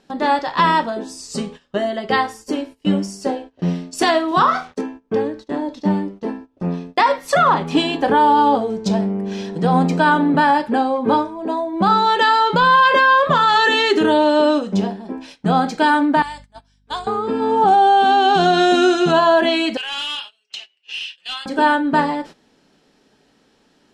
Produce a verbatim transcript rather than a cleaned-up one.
that I ever seen. Well, I guess if you say, say what? That's right, hit the road, Jack. Don't you come back no more, no more, no more, no more. Hit the road, Jack. Don't you come back no more. Hit the road, Jack. Don't you come back.